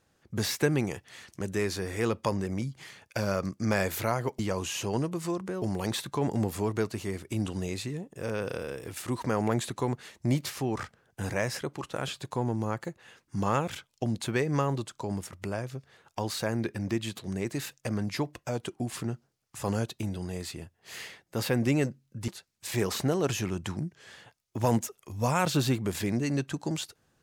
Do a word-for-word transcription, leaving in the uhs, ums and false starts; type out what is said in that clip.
bestemmingen met deze hele pandemie uh, mij vragen, jouw zone bijvoorbeeld, om langs te komen, om een voorbeeld te geven, Indonesië uh, vroeg mij om langs te komen, niet voor een reisreportage te komen maken, maar om twee maanden te komen verblijven als zijnde een digital native en mijn job uit te oefenen vanuit Indonesië. Dat zijn dingen die het veel sneller zullen doen, want waar ze zich bevinden in de toekomst,